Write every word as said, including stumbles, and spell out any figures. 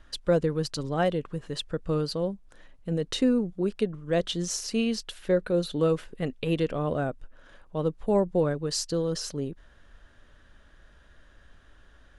His brother was delighted with this proposal, and the two wicked wretches seized Ferko's loaf and ate it all up, while the poor boy was still asleep.